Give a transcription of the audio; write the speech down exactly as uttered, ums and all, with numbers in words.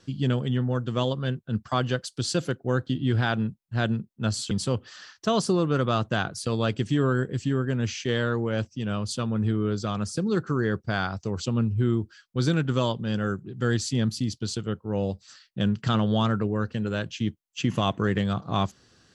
you know, in your more development and project specific work, you, you hadn't hadn't necessarily. So tell us a little bit about that. So like if you were if you were going to share with, you know, someone who is on a similar career path or someone who was in a development or very C M C specific role and kind of wanted to work into that chief chief operating officer